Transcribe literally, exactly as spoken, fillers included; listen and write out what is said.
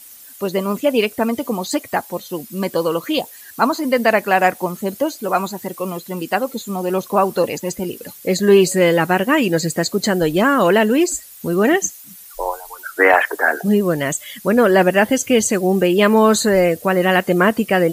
pues denuncia directamente como secta por su metodología. Vamos a intentar aclarar conceptos, lo vamos a hacer con nuestro invitado, que es uno de los coautores de este libro. Es Luis Lavarga y nos está escuchando ya. Hola, Luis, muy buenas. Hola, buenos días, ¿qué tal? Muy buenas. Bueno, la verdad es que según veíamos eh, cuál era la temática del